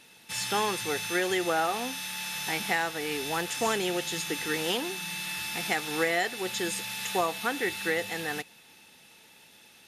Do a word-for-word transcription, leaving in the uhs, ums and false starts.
Stones work really well. I have a one twenty, which is the green. I have red, which is twelve hundred grit, and then a